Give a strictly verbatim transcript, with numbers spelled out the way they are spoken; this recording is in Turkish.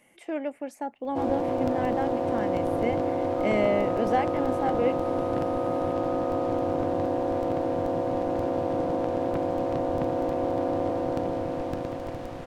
Türlü fırsat bulamadığım filmlerden bir tanesi. Eee, özellikle mesela böyle